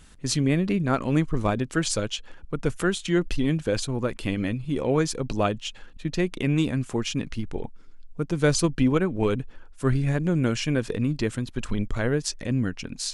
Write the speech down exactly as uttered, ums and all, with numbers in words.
His humanity not only provided for such, but the first European vessel that came in, he always obliged to take in the unfortunate people, let the vessel be what it would, for he had no notion of any difference between pirates and merchants.